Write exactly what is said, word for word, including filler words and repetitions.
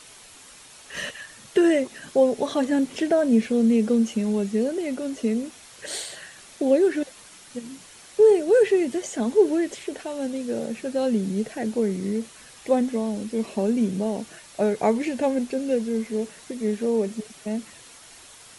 对，我我好像知道你说的那个共情，我觉得那个共情，我有时候，对，我有时候也在想，会不会是他们那个社交礼仪太过于端庄了，就是好礼貌，而而不是他们真的就是说，就比如说我今天。